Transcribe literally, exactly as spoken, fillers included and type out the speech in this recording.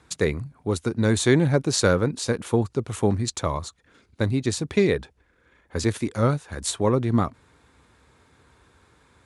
thing was that no sooner had the servant set forth to perform his task than he disappeared, as if the earth had swallowed him up.